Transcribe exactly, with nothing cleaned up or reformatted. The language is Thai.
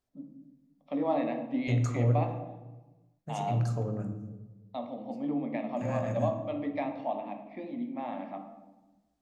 เขาเรียกว่าอะไรนะ ดี เอ็น เค encode ป่ะอ่าน่าจะ encode มันอ่าผมผมไม่รู้เหมือนกันเขาเรียกว่าอะไรแต่ว่าอ่ามันเป็นการถอดรหัสเครื่อง Enigma ครับ